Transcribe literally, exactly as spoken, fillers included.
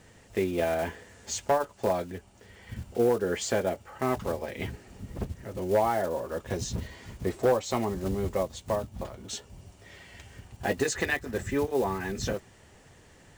the uh, spark plug order set up properly, or the wire order, because before someone had removed all the spark plugs. I disconnected the fuel line, so